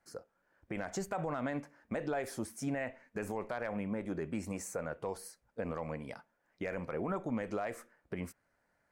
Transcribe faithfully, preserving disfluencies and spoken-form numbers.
Prin acest abonament, MedLife susține dezvoltarea unui mediu de business sănătos în România. Iar împreună cu MedLife, prin